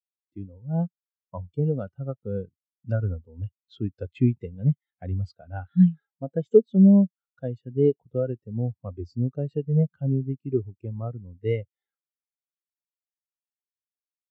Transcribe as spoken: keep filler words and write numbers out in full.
っていうのは、まあ、保険料が高くなるなどね、そういった注意点がね、ありますから、はい、また一つの会社で断れても、まあ、別の会社でね、加入できる保険もあるので、